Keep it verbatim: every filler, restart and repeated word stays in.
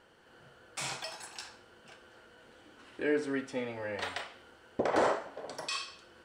There's the retaining ring.